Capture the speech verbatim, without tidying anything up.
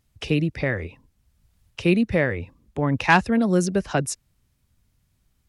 Katy Perry. Katy Perry, born Catherine Elizabeth Hudson.